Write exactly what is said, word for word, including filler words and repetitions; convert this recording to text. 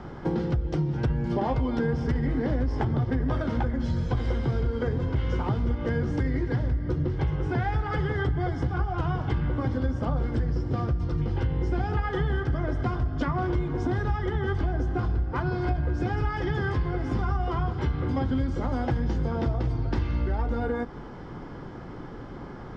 बाबुले सीने सारे मल्ले मल्ले साल के सीने सेरा ये बस्ता मजलिस और रिश्ता सेरा ये बस्ता जानी सेरा ये बस्ता अल्लाह सेरा ये बस्ता मजलिस और रिश्ता प्यादर